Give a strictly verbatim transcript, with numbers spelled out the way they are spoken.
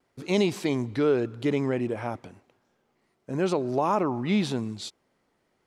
of anything good getting ready to happen. And there's a lot of reasons